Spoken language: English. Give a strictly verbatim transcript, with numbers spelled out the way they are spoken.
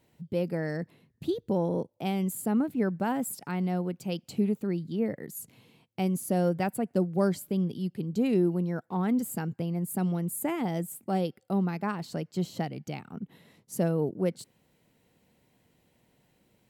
bigger people. And some of your busts, I know, would take two to three years. And so that's like the worst thing that you can do when you're onto something and someone says like, oh my gosh, like just shut it down. So, which